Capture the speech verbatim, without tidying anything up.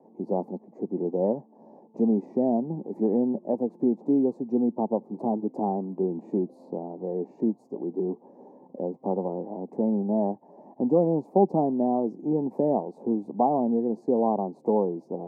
He's often a contributor there. Jimmy Shen, if you're in F X P H D, you'll see Jimmy pop up from time to time doing shoots, uh, various shoots that we do as part of our uh, training there. And joining us full-time now is Ian Fales, whose byline you're going to see a lot on stories. Uh,